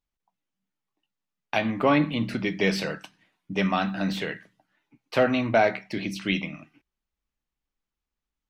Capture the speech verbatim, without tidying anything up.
"I'm going into the desert," the man answered, turning back to his reading.